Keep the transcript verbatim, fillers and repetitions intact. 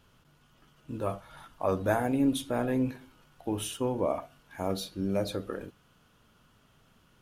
The Albanian spelling Kosova has lesser grace.